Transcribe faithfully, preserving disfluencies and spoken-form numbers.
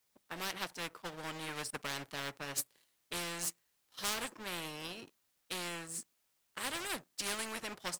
I might have to call on you as the brand therapist, is part of me is, I don't know, dealing with imposter